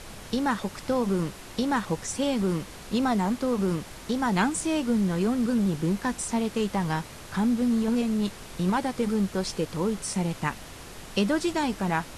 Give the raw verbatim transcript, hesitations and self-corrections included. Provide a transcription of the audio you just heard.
今北東軍、今北西軍、今南東軍、今南西軍のよん軍に分割されていたが、寛文よねんに今立軍として統一された。江戸時代から